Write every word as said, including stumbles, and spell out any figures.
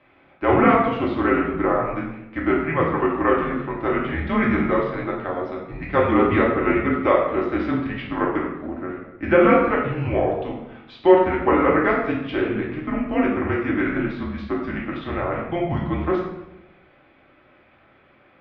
Da un lato sua sorella più grande, che per prima trova il coraggio di affrontare i genitori e di andarsene da casa, indicando la via per la libertà che la stessa autrice dovrà percorrere. E dall'altra il nuoto, sport nel quale la ragazza eccelle e che per un po' le permette di avere delle soddisfazioni personali con cui contrastare